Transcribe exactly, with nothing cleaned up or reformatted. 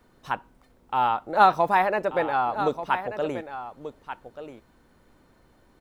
ผัดอ่าขออภัยฮะน่าจะเป็นหมึกผัดผงกะหรี่หมึกผัดผงกะหรี่